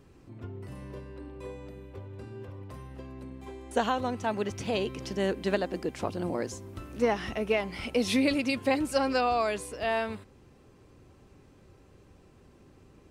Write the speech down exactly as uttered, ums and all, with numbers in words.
So how long time would it take to de develop a good trot on a horse? Yeah, again, it really depends on the horse. Um,